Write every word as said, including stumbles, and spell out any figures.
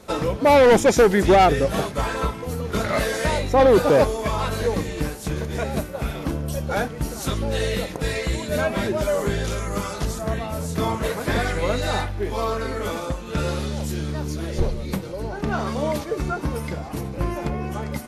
Ma non lo so se vi guardo. Salute. Eh?